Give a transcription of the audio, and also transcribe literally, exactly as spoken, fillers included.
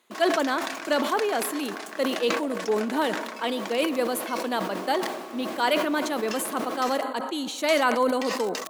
कल्पना प्रभावी असली तरी एकूण गोंधळ आणि गैरव्यवस्थापनाबद्दल मी कार्यक्रमाच्या व्यवस्थापकावर अतिशय रागवलो होतो.